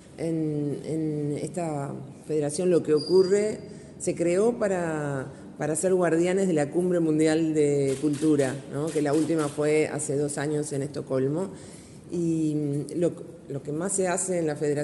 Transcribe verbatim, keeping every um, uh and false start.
En, en esta federación lo que ocurre se creó para, para ser guardianes de la Cumbre Mundial de Cultura, ¿no? Que la última fue hace dos años en Estocolmo. Y lo, lo que más se hace en la federación